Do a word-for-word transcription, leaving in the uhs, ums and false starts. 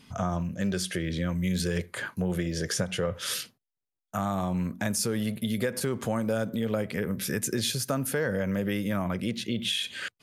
um, industries, you know, music, movies, et cetera. Um, and so you you get to a point that you're like, it's it's just unfair, and maybe, you know, like each each